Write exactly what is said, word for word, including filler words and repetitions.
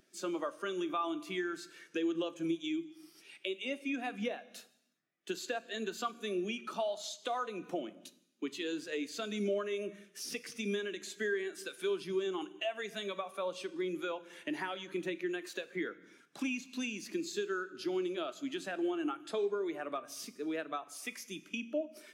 Some of our friendly volunteers, they would love to meet you. And if you have yet to step into something we call Starting Point, which is a Sunday morning sixty-minute experience that fills you in on everything about Fellowship Greenville and how you can take your next step here, please, please consider joining us. We just had one in October. We had about a, we had about sixty people